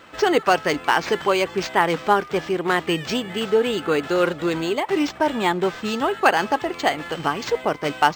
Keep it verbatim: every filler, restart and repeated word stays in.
Sono Porta il Pass puoi acquistare porte firmate G D Dorigo e D O R duemila risparmiando fino al quaranta per cento. Vai su porta il pass